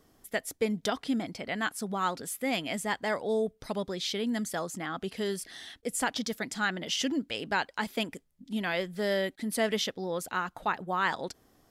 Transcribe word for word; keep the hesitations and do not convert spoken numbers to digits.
that's been documented, and that's the wildest thing, is that they're all probably shitting themselves now because it's such a different time and it shouldn't be. But I think, you know, the conservatorship laws are quite wild.